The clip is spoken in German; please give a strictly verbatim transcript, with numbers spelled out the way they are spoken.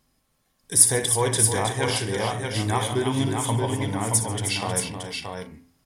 Es fällt heute daher schwer, die Nachbildungen vom Original zu unterscheiden.